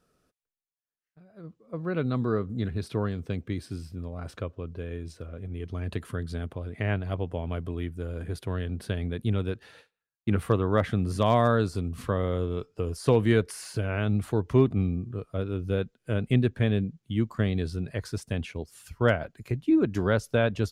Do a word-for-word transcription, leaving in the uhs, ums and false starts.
I've I've read a number of, you know, historian think pieces in the last couple of days, uh, in The Atlantic, for example. Anne Applebaum, I believe, the historian, saying that, you know, that, you know, for the Russian czars and for the Soviets and for Putin, uh, that an independent Ukraine is an existential threat. Could you address that just